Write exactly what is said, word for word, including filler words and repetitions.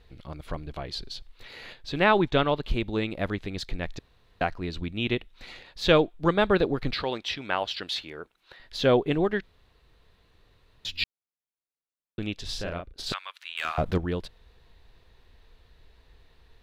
on the from devices. So now we've done all the cabling, everything is connected exactly as we need it. So remember that we're controlling two Malstroms here. So in order to we need to set up some of the uh, the real